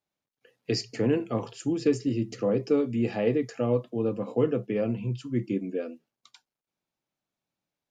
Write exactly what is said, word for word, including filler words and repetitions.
Es können auch zusätzliche Kräuter wie Heidekraut oder Wacholderbeeren hinzugegeben werden.